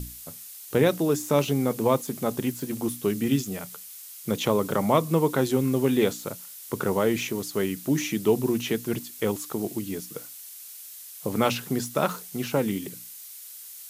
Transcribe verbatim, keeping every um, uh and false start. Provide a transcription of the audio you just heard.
Пряталась сажень на двадцать на тридцать в густой березняк. Начало громадного казенного леса, покрывающего своей пущей добрую четверть Элского уезда. В наших местах не шалили.